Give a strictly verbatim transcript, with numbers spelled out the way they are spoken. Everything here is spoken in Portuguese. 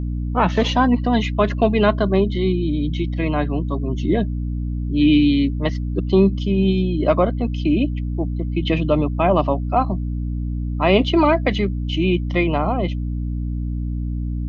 Ah, fechado. Então a gente pode combinar também de, de treinar junto algum dia. E, mas eu tenho que. Agora eu tenho que ir, tipo, porque eu tenho que ajudar meu pai a lavar o carro. Aí a gente marca de, de treinar.